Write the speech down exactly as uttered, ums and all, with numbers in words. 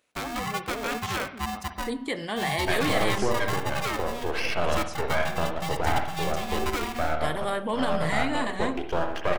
Tiến trình nó lẹ dữ vậy em. Trời đất ơi, bốn năm tháng á hả?